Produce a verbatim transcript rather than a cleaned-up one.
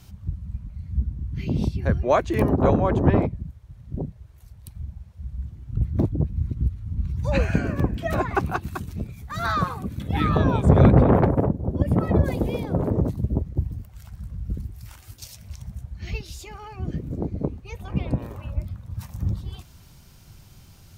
Hey, watch him. Don't watch me. Oh, God. Oh, God. He almost got you. Which one do I do? Are you sure? He's looking at me weird.